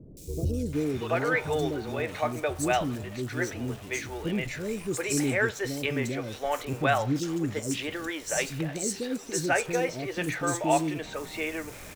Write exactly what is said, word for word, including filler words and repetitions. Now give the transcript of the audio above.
Buttery gold is a way of talking about wealth, and it's dripping with visual imagery. But he pairs this image of flaunting wealth with a jittery zeitgeist. The zeitgeist is a term often associated with